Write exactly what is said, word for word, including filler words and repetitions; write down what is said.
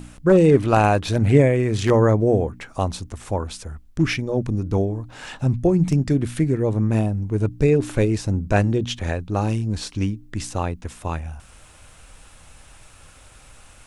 "Brave lads, and here is your reward," answered the forester, pushing open the door and pointing to the figure of a man with a pale face and bandaged head lying asleep beside the fire.